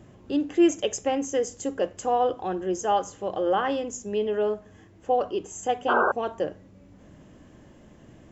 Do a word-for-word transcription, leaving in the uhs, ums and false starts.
Increased expenses took a toll on results for Alliance Mineral for its second quarter.